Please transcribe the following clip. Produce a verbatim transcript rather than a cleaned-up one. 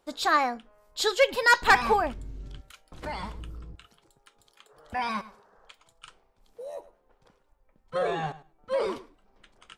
The child. Children cannot parkour. Bruh. Bruh. Bruh. Bruh.